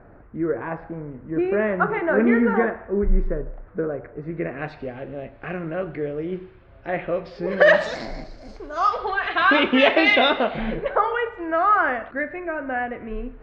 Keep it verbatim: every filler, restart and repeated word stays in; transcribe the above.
you were asking your he, friends. Okay, no, when here's you gonna, what you said. They're like, is he gonna ask you out? And you're like, I don't know, girlie. I hope soon. That's not what happened. Yes, huh? No, it's not. Griffin got mad at me.